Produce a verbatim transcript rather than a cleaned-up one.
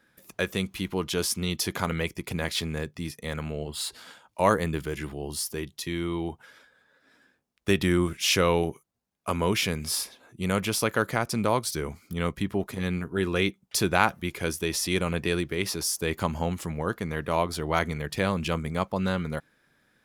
I think people just need to kind of make the connection that these animals are individuals. They do, they do show emotions, you know, just like our cats and dogs do. You know, people can relate to that because they see it on a daily basis. They come home from work and their dogs are wagging their tail and jumping up on them, and they're